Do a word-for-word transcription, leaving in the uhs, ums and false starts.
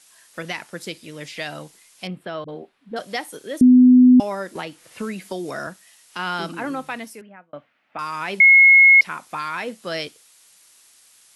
for that particular show. And so th- that's this hard, like three, four. Um, mm-hmm. I don't know if I necessarily have a five, top five, but